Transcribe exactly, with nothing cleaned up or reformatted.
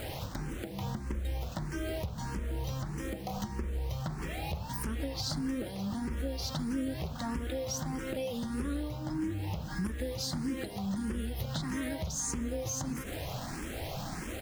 Fathers who and mothers to the daughters that they know, mothers who believe a child to sing this song.